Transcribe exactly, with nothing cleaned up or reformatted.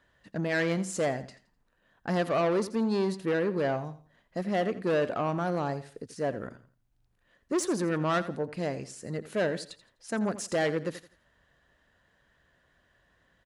Amarian said, I have always been used very well, have had it good all my life, et cetera. This was a remarkable case, and at first somewhat staggered the